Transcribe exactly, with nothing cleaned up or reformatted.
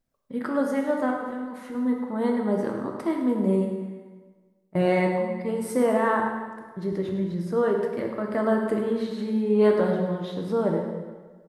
Inclusive, eu tava vendo um filme com ele, mas eu não terminei. É com Quem Será, de dois mil e dezoito, que é com aquela atriz de Edward Mãos de Tesoura.